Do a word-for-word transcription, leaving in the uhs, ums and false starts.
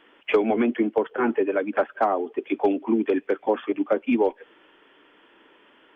C'è un momento importante della vita scout che conclude il percorso educativo